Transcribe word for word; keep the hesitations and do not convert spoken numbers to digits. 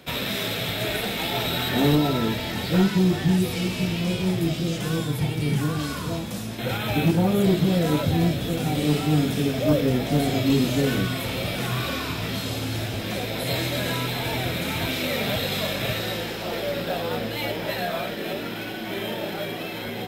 Alright, A T P eighteen level, we should know the time is running clock. If you've already played, please stay out of those rooms so that you can try to move forward.